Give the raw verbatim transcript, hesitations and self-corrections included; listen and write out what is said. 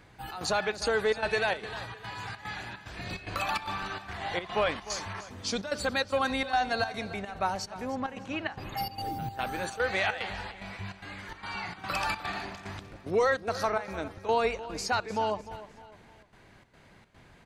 Ang sabi ng survey natin ay eight points. Syudad sa Metro Manila na laging binabaha, sabi mo Marikina. Sabi ng survey ay word na karime ng toy, ang sabi mo